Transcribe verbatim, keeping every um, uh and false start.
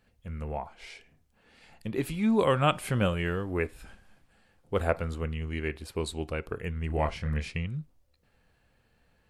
in the wash. And if you are not familiar with what happens when you leave a disposable diaper in the washing machine,